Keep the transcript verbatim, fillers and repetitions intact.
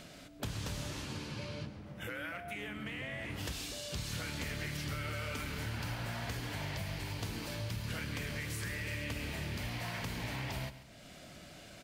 Hört ihr mich? Könnt ihr mich hören? Könnt ihr mich sehen?